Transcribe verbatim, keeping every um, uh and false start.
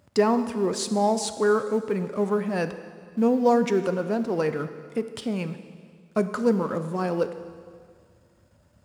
Down through a small square opening overhead, no larger than a ventilator, it came, a glimmer of violet